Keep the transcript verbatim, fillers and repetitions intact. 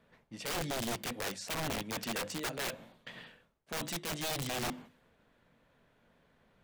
而且意義極為深遠嘅節日之一呢，復活節嘅意義